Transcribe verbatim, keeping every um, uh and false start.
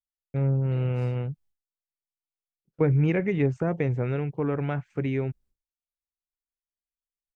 Mm, pues mira que yo estaba pensando en un color más frío,